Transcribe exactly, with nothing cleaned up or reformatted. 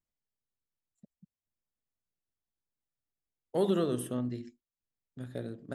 Olur olur, sorun değil. Bakarız.